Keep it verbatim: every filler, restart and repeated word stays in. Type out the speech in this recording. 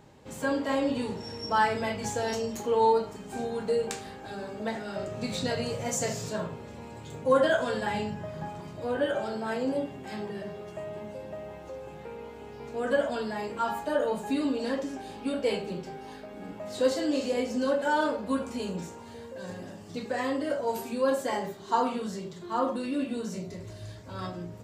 Sometimes you buy medicine, clothes, food, uh, uh, dictionary, et cetera. Order online, order online and uh, order online. After a few minutes, you take it. Social media is not a good thing. Uh, depend of yourself how use it. How do you use it? Um,